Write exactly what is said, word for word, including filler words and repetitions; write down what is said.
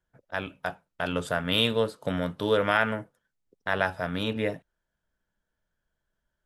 a, a- a los amigos como tú, hermano, a la familia.